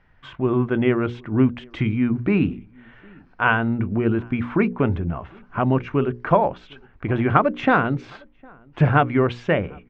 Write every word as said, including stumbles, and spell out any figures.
will the nearest route to you be? And will it be frequent enough? How much will it cost? Because you have a chance to have your say.